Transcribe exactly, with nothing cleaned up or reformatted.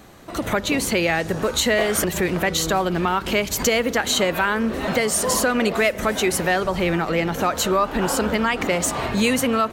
Local produce here, the butchers and the fruit and veg stall and the market, David at Chevan. There's so many great produce available here in Otley, and I thought to open something like this using local